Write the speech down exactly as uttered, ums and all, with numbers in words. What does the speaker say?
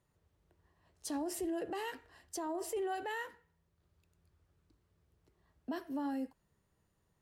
Cháu xin lỗi bác, cháu xin lỗi bác. Bác voi